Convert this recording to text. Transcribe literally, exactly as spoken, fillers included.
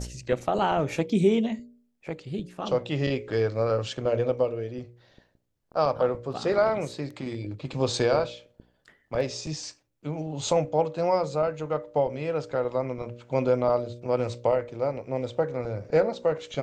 Esqueci que eu ia falar, o Choque Rei, né? Choque Rei que fala? Choque Rei, é, na- acho que na Arena Barueri. Ah, rapaz, eu- sei lá, não Rapaz. sei o que, o que que você acha, mas se, o São Paulo tem um azar de jogar com o Palmeiras, cara, lá no, no- quando é na, Allianz- no Allianz Parque, lá no, no Allianz Parque, não, é, é Allianz Parque, acho que